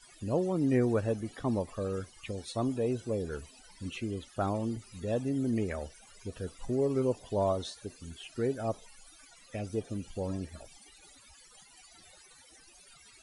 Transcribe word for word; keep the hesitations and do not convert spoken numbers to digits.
No one knew what had become of her till some days later, when she was found dead in the meal, with her poor little claws sticking straight up as if imploring help.